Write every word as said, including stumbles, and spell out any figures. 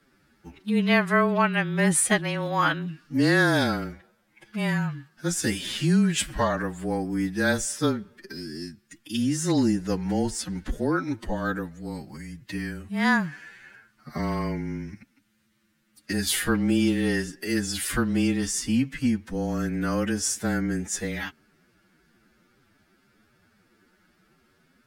You never want to miss anyone. Yeah. Yeah. That's a huge part of what we, that's the, uh, easily the most important part of what we do. Yeah. Um, is for me to, is for me to see people and notice them and say,